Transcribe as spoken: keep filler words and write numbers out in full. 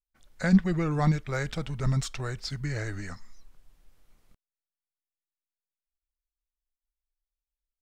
and we will run it later to demonstrate the behavior.